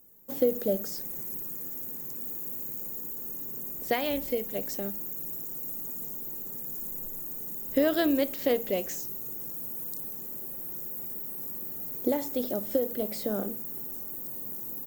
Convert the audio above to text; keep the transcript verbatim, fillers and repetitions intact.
Filplex. Sei ein Filplexer. Höre mit Filplex. Lass dich auf Filplex hören.